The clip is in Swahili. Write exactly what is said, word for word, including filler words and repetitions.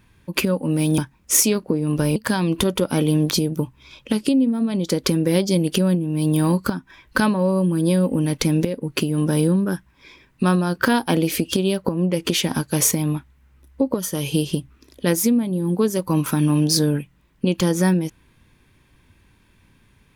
ukiwa umenyoa, sio kuyumbayika. Mtoto alimjibu, lakini mama, nitatembeaje nikiwa nimenyooka kama wewe mwenyewe unatembea ukiyumbayumba? Mama Kaa alifikiria kwa muda kisha akasema, uko sahihi. Lazima niongoze kwa mfano mzuri. Nitazame.